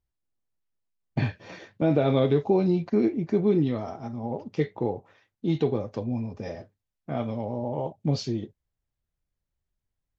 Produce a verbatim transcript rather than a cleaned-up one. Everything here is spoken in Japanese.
なんで、あの、旅行に行く行く分には、あの、結構いいとこだと思うので、あの、もし